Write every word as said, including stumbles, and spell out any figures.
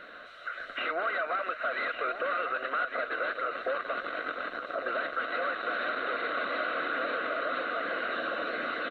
Чего я вам и советую, тоже заниматься обязательно спортом. Обязательно делать зарядку.